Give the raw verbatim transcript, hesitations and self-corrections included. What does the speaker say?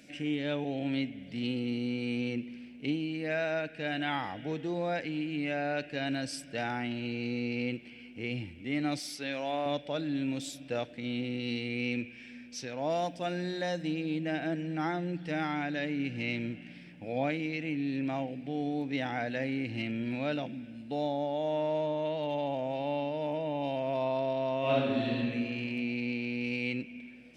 يوم الدين إياك نعبد وإياك نستعين اهدنا الصراط المستقيم صراط الذين أنعمت عليهم غير المغضوب عليهم ولا الضالين.